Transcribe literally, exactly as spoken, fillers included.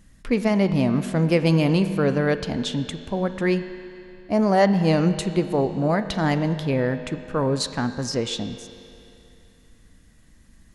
prevented him from giving any further attention to poetry, and led him to devote more time and care to prose compositions.